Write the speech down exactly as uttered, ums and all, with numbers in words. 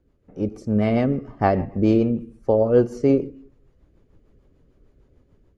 Its name had been falsely